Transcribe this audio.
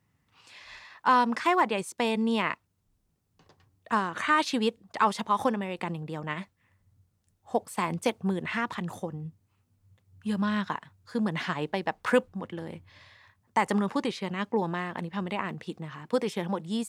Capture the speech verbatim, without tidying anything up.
ไข้หวัดใหญ่สเปนเนี่ยค่าชีวิตเอาเฉพาะคนอเมริกันอย่างเดียวนะ หกแสนเจ็ดหมื่นห้าพัน คนเยอะมากอ่ะคือเหมือนหายไปแบบพรึบหมดเลยแต่จำนวนผู้ติดเชื้อน่ากลัวมากอันนี้พาไม่ได้อ่านผิดนะคะผู้ติดเชื้อทั้งหมด